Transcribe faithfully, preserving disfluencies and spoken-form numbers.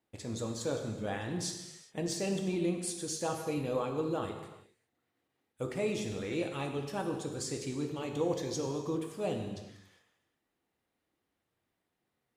items on certain brands and send me links to stuff they know I will like. Occasionally, I will travel to the city with my daughters or a good friend.